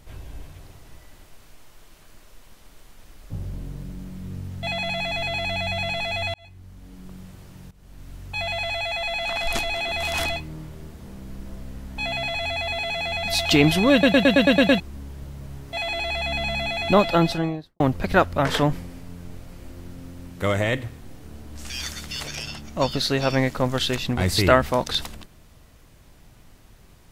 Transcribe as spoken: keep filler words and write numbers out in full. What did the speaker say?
It's James Wood. Not answering his phone. Pick it up, Axel. Go ahead. Obviously having a conversation with Star Fox.